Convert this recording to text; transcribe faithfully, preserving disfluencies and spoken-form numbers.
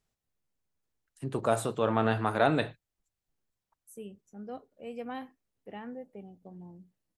En tu caso, tu hermana es más grande. Sí, son dos, ella más grande, tiene como